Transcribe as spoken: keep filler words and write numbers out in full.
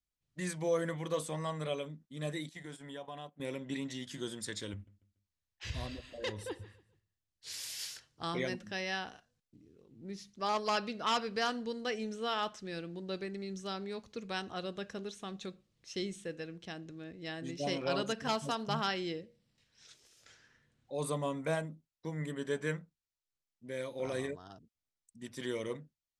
Biz bu oyunu burada sonlandıralım. Yine de iki gözümü yabana atmayalım. Birinci iki gözüm seçelim. Ahmet Kaya olsun. Ahmet Kıyamam. Kaya müs- vallahi bil- abi ben bunda imza atmıyorum. Bunda benim imzam yoktur. Ben arada kalırsam çok şey hissederim kendimi. Yani şey Vicdanı arada rahatsız kalsam etmesin. daha iyi. O zaman ben kum gibi dedim ve Tamam olayı abi. bitiriyorum.